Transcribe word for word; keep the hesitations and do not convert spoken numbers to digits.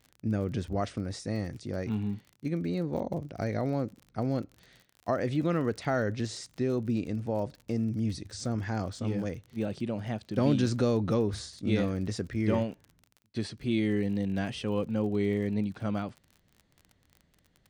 no, just watch from the stands. You like mm-hmm. you can be involved. I I want I want, or if you're gonna retire, just still be involved in music somehow, some yeah. way. Be like you don't have to. Don't be, just go ghost, you yeah. know, and disappear. Don't disappear and then not show up nowhere, and then you come out